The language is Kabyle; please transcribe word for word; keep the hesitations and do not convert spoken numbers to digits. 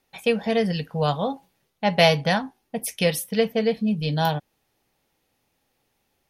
Ḥt i uḥraz n lekwaɣeḍ, abeɛda ad tekker s tlata alaf n yidinaṛen.